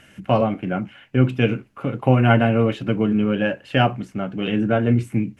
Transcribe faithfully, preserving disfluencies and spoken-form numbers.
falan filan. Yok işte kornerden rövaşata golünü böyle şey yapmışsın artık böyle ezberlemişsin